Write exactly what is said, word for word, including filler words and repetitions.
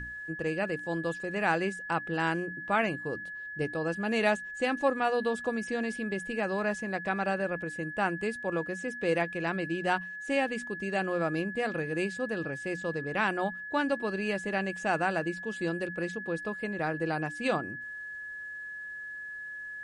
entrega de fondos federales a Planned Parenthood. De todas maneras, se han formado dos comisiones investigadoras en la Cámara de Representantes, por lo que se espera que la medida sea discutida nuevamente al regreso del receso de verano, cuando podría ser anexada a la discusión del presupuesto general de la nación.